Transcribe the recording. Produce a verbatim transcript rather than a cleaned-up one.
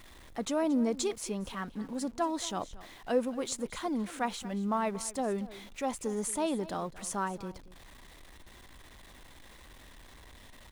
Adjoining the gypsy encampment was a doll shop, over which the cunning freshman Myra Stone, dressed as a sailor doll, presided.